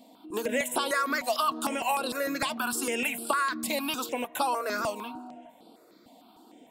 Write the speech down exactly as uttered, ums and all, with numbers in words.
Nigga, next time y'all make an upcoming artist, nigga, I better see at least five, ten niggas from the car on that hoe, nigga.